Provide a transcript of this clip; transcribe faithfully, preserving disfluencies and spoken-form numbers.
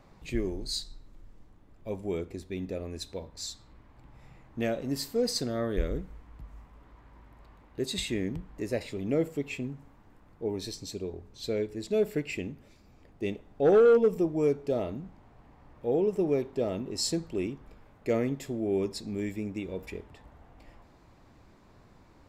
joules of work has been done on this box. Now in this first scenario, let's assume there's actually no friction or resistance at all. So if there's no friction, then all of the work done, all of the work done is simply going towards moving the object.